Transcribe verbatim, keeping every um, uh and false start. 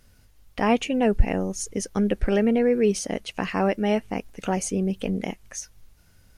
Dietary nopales is under preliminary research for how it may affect the glycemic index.